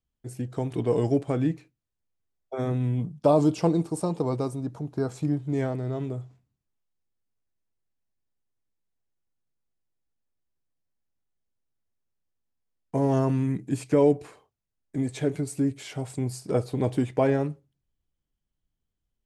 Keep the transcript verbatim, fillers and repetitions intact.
League kommt oder Europa League. Ähm, da wird schon interessanter, weil da sind die Punkte ja viel näher aneinander. Ähm, ich glaube, in die Champions League schaffen es, also natürlich Bayern.